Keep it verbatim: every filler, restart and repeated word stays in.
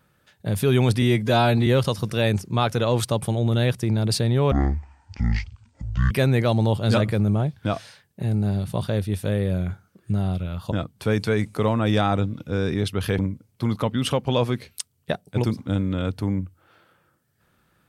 En veel jongens die ik daar in de jeugd had getraind, maakten de overstap van onder negentien naar de senioren. Die kende ik allemaal nog en ja. zij kenden mij. Ja. En uh, van G V V uh, naar uh, ja, twee, twee coronajaren. Uh, eerst bij G V V, toen het kampioenschap geloof ik. Ja, klopt. En toen, en, uh, toen